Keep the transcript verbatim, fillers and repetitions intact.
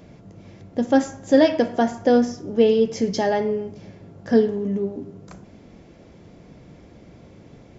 the fast select the fastest way to Jalan Kelulut